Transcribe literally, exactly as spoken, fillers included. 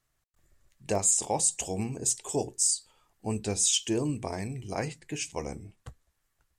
Das Rostrum ist kurz und das Stirnbein leicht geschwollen.